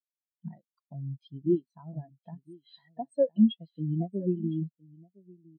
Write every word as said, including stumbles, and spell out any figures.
like on T V. So I was like, that's, that's so interesting. You never really, you never really